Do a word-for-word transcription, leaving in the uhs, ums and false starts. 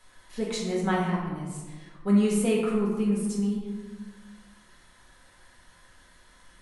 Affliction is my happiness when you say cruel things to me.